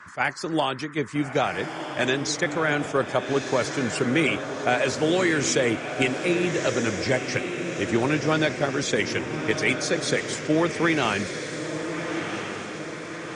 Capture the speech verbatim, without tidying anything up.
Facts and logic, if you've got it, and then stick around for a couple of questions from me, uh, as the lawyers say, in aid of an objection. If you want to join that conversation, it's eight six six, four three nine